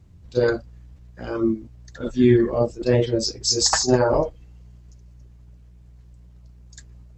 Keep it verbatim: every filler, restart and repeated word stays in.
the um, a view of the data as it exists now.